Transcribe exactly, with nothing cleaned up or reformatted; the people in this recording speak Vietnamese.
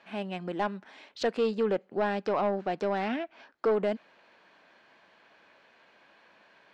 hai nghìn không trăm mười lăm. Sau khi du lịch qua châu Âu và châu Á, cô đến